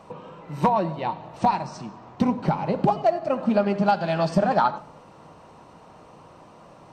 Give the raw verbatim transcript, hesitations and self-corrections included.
voglia farsi truccare può andare tranquillamente là dalle nostre ragazze